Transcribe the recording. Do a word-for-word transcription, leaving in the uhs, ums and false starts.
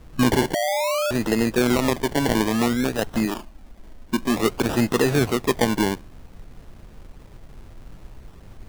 simplemente ven la muerte como algo muy negativo. Y pues es un proceso que también